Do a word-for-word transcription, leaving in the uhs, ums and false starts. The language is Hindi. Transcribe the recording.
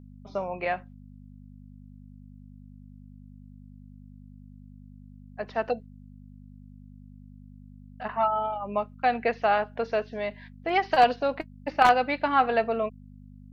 मौसम हो गया। अच्छा तो हाँ, मक्खन के साथ तो सच में। तो ये सरसों के साग अभी कहाँ अवेलेबल होंगे?